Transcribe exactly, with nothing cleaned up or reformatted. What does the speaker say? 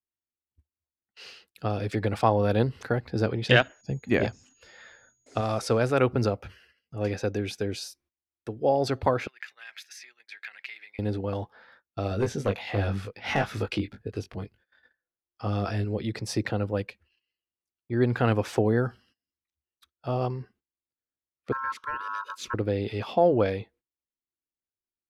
Uh, if you're going to follow that in, correct? Is that what you said? Yeah. I think. Yeah. yeah. Uh, so as that opens up, like I said, there's there's the walls are partially collapsed, the ceilings are kind of caving in as well. Uh, this is like half half of a keep at this point. Uh, and what you can see, kind of like you're in kind of a foyer. Um, for the most part, sort of a, a hallway